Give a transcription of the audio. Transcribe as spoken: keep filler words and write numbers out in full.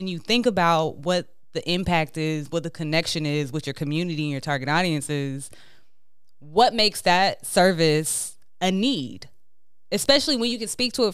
when you think about what the impact is, what the connection is with your community and your target audiences, what makes that service a need? Especially when you can speak to it